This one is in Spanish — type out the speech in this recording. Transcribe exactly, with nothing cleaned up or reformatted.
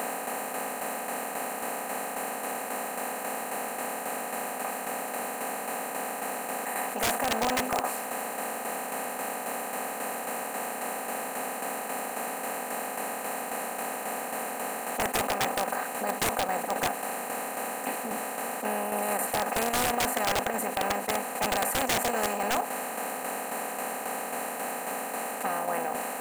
Gas carbónico. Me toca, me toca, me toca, me toca. Mm, aquí en idioma se habla principalmente en Brasil, ya se lo dije, ¿no? Ah, bueno.